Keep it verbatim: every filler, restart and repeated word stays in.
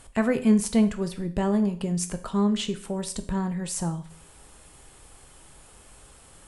Every instinct was rebelling against the calm she forced upon herself.